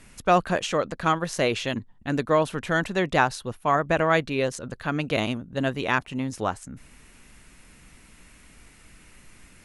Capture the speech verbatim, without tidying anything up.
Spell cut short the conversation, and the girls returned to their desks with far better ideas of the coming game than of the afternoon's lesson.